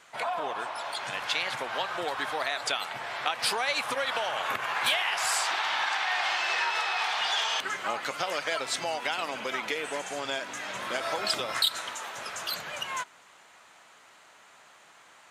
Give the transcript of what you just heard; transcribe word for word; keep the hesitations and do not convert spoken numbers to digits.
Quarter and a chance for one more before halftime. A Trey three ball. Yes! Uh, Capella had a small guy on him, but he gave up on that, that post up.